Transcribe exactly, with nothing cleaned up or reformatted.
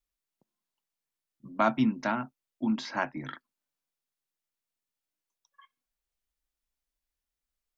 Va pintar un sàtir.